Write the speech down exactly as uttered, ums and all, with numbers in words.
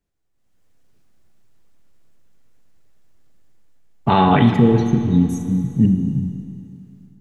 啊，一个是平时，嗯。